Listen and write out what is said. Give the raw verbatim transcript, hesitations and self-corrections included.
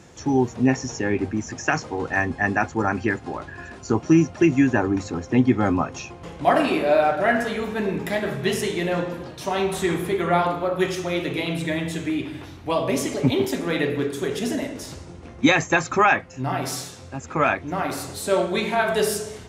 tools necessary to be successful, and, and that's what I'm here for. So please, please use that resource. Thank you very much. Marty, uh, apparently you've been kind of busy, you know, trying to figure out what which way the game's going to be, well, basically integrated with Twitch, isn't it? Yes, that's correct. Nice. That's correct. Nice. So we have this